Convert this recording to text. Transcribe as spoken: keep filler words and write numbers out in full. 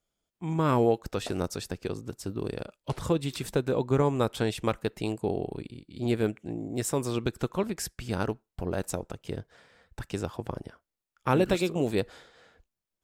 mało kto się na coś takiego zdecyduje. Odchodzi ci wtedy ogromna część marketingu i, i nie wiem, nie sądzę, żeby ktokolwiek z P R u polecał takie, takie zachowania. Ale Wiesz tak jak co? mówię,